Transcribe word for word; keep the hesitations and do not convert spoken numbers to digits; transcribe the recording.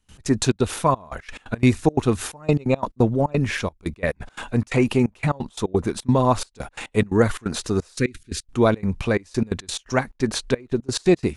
to Defarge, and he thought of finding out the wine shop again and taking counsel with its master in reference to the safest dwelling place in the distracted state of the city.